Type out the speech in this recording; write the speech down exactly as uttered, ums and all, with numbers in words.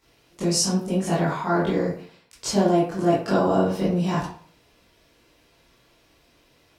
There's some things that are harder to like let go of, and we have